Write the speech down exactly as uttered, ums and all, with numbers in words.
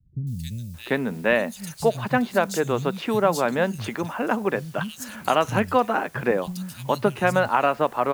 겠는데 꼭 화장실 앞에 둬서 치우라고 하면 지금 하려고 그랬다. 알아서 할 거다. 그래요. 어떻게 하면 알아서 바로